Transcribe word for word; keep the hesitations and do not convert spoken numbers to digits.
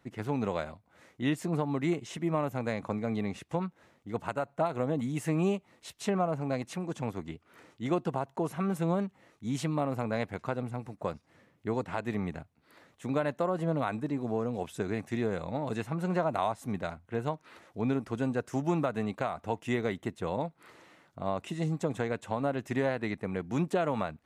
계속 늘어가요. 일 승 선물이 십이만 원 상당의 건강기능식품. 이거 받았다? 그러면 이 승이 십칠만 원 상당의 침구청소기. 이것도 받고 삼 승은 이십만 원 상당의 백화점 상품권. 요거 다 드립니다. 중간에 떨어지면 안 드리고 뭐 이런 거 없어요. 그냥 드려요. 어제 삼승자가 나왔습니다. 그래서 오늘은 도전자 두 분 받으니까 더 기회가 있겠죠. 어, 퀴즈 신청 저희가 전화를 드려야 되기 때문에 문자로만